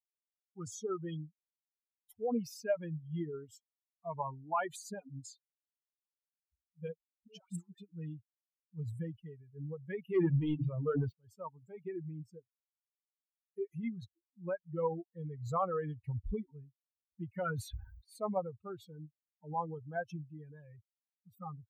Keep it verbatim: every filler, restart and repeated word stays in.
was serving twenty-seven years of a life sentence that just recently was vacated. And what vacated means, I learned this myself, what vacated means that he was let go and exonerated completely because some other person, along with matching D N A, was found to